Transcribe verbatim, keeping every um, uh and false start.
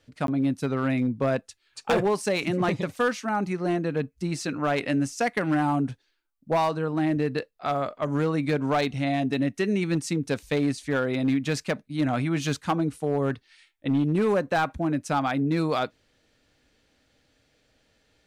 coming into the ring. But I will say in like the first round, he landed a decent right. And the second round, Wilder landed a, a really good right hand, and it didn't even seem to faze Fury. And he just kept, you know, he was just coming forward. And you knew at that point in time, I knew uh,